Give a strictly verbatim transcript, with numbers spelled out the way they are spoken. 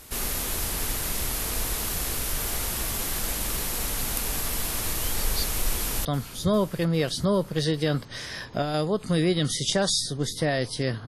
Снова премьер, снова президент. Вот мы видим сейчас, спустя эти